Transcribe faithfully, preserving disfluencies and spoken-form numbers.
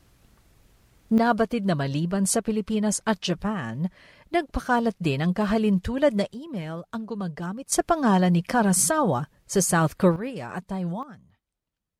Nabatid na maliban sa Pilipinas at Japan, nagpakalat din ang kahalintulad na email ang gumagamit sa pangalan ni Karasawa sa South Korea at Taiwan.